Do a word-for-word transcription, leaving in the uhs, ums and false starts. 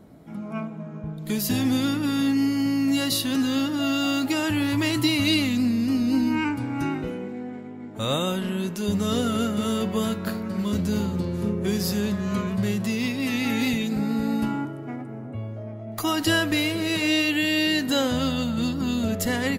Gözümün yaşını görmedin, ardına bakmadın, üzülmedin. Koca bir dağı terk